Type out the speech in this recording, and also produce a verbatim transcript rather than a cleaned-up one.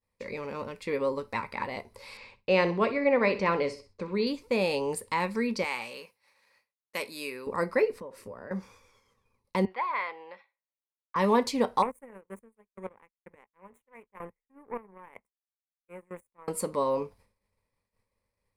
You want to be able to look back at it. And what you're going to write down is three things every day that you are grateful for. And then I want you to also, this is like a little extra bit, I want you to write down who or what is responsible